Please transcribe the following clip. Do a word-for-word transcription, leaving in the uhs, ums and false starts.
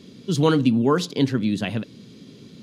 This was one of the worst interviews I have